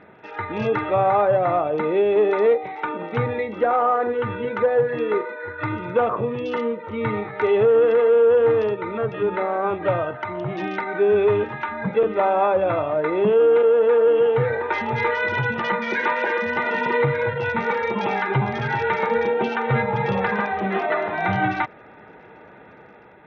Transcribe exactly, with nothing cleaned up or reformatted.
मुकाया है दिल जान जिगर जख्मी की के नजरां दा तीर जलाया है।